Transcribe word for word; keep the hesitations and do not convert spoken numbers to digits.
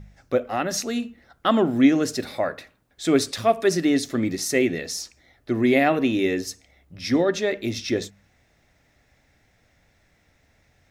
But honestly, I'm a realist at heart. So as tough as it is for me to say this, the reality is Georgia is just